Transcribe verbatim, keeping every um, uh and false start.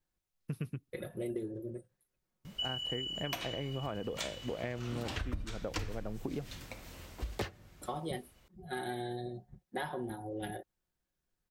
Để đập lên đường luôn đấy. À thế em anh anh có hỏi là đội đội em duy trì hoạt động thì có phải đóng quỹ không? Có chứ anh. À, đá hôm nào là